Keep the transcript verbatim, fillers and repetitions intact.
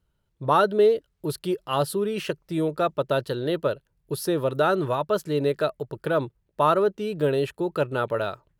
बाद में, उसकी आसुरी शक्तियों का पता चलने पर, उससे वरदान वापस लेने का उपक्रम, पार्वती गणेश को करना पड़ा.